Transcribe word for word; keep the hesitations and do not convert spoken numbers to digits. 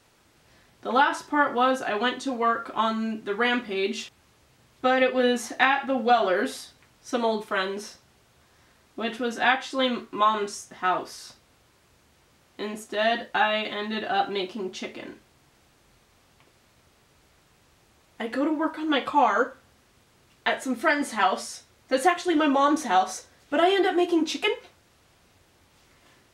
The last part was I went to work on the Rampage, but it was at the Wellers, some old friends, which was actually Mom's house. Instead, I ended up making chicken. I go to work on my car at some friend's house. That's actually my mom's house, but I end up making chicken?